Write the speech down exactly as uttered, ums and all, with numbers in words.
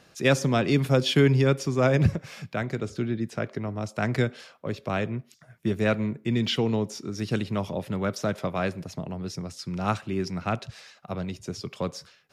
Das erste Mal ebenfalls schön hier zu sein. Danke, dass du dir die Zeit genommen hast. Danke euch beiden. Wir werden in den Shownotes sicherlich noch auf eine Website verweisen, dass man auch noch ein bisschen was zum Nachlesen hat. Aber nichtsdestotrotz